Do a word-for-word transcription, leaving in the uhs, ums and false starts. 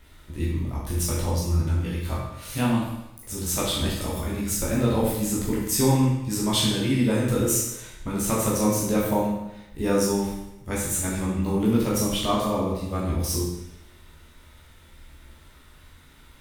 eben ab den zweitausendern in Amerika. Ja, Mann. Also das hat schon echt auch einiges verändert, auch diese Produktion, diese Maschinerie, die dahinter ist. Ich meine, das hat es halt sonst in der Form eher so, ich weiß jetzt gar nicht, wann No Limit halt so am Start war, aber die waren ja auch so